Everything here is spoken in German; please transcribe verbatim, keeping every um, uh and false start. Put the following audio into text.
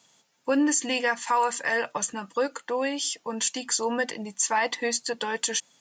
Bundesliga VfL Osnabrück durch und stieg somit in die zweithöchste deutsche Spielklasse.